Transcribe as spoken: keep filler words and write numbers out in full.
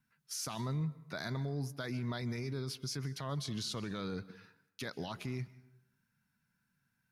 summon the animals that you may need at a specific time. So you just sort of got to get lucky.